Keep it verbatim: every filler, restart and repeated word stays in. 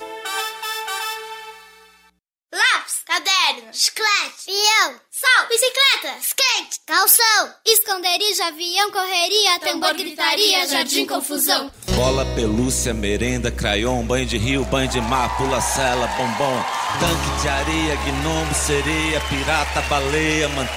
Lápis, caderno, chiclete, peão, sal, bicicleta, skate, calção, esconderijo, avião, correria, tambor, gritaria, jardim, confusão. Bola, pelúcia, merenda, crayon, banho de rio, banho de mar, pula-cela, bombom, tanque de areia, gnomo, sereia, pirata, baleia, manteiga.